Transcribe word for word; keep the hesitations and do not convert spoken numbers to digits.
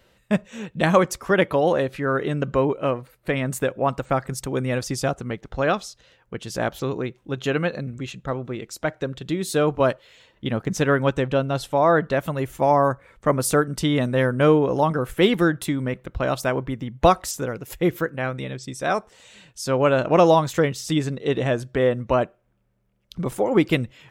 Now it's critical if you're in the boat of fans that want the Falcons to win the N F C South and make the playoffs, which is absolutely legitimate, and we should probably expect them to do so. But, you know, considering what they've done thus far, definitely far from a certainty, and they're no longer favored to make the playoffs. That would be the Bucs that are the favorite now in the N F C South. So what a what a long, strange season it has been. But before we can